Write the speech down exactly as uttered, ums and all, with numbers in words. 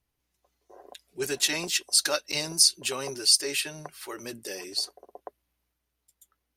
With a change, Scott Innes joined the station for middays.